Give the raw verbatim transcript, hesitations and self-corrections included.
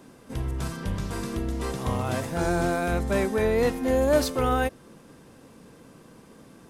I have a witness bright.